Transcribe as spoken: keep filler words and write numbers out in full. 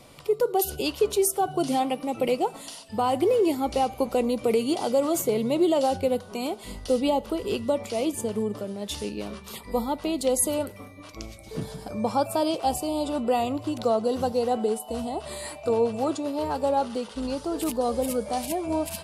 तो बस एक ही चीज का आपको ध्यान रखना पड़ेगा, बार्गेनिंग यहाँ पे आपको करनी पड़ेगी। अगर वो सेल में भी लगा के रखते हैं तो भी आपको एक बार ट्राई जरूर करना चाहिए। वहाँ पे जैसे बहुत सारे ऐसे हैं जो ब्रांड की गॉगल वगैरह बेचते हैं, तो वो जो है अगर आप देखेंगे तो जो गॉगल होता है वो